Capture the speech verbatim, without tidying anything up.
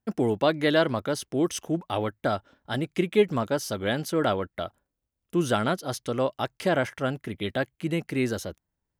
पळोवपाक गेल्यार म्हाका स्पोर्ट्स खूब आवडटा आनी क्रिकेट म्हाका सगळ्यांत चड आवडटा. तूं जाणाच आसतलो आख्ख्या राष्ट्रांत क्रिकेटाक कितें क्रेज आसा ती